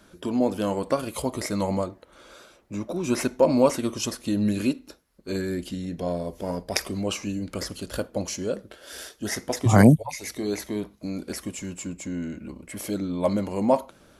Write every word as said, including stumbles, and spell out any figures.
Tout le monde vient en retard et croit que c'est normal. Du coup, je sais pas, moi, c'est quelque chose qui m'irrite et qui, bah, par- parce que moi, je suis une personne qui est très ponctuelle. Je sais pas ce que tu en Ouais. penses. Est-ce que, est-ce que, est-ce que tu, tu, tu, tu fais la même remarque?